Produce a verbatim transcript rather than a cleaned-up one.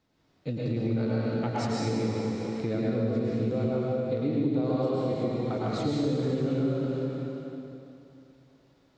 El tribunal accedió, quedando en definitiva el imputado en acción de detenida.